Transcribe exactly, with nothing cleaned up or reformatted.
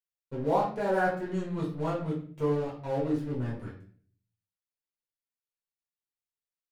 The walk that afternoon was one which Dora always remembered.